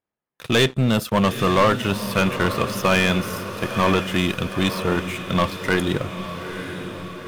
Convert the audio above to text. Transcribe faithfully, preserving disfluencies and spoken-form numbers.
Clayton is one of the largest centres of science, technology and research in Australia.